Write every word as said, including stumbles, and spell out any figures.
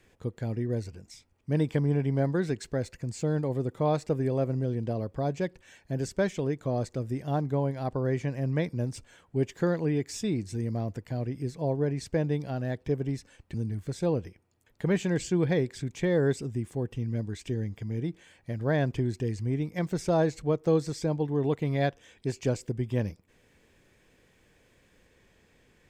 Cook County residents. Many community members expressed concern over the cost of the eleven million dollars project and especially cost of the ongoing operation and maintenance, which currently exceeds the amount the county is already spending on activities to the new facility. Commissioner Sue Hakes, who chairs the fourteen-member steering committee and ran Tuesday's meeting, emphasized what those assembled were looking at is just the beginning.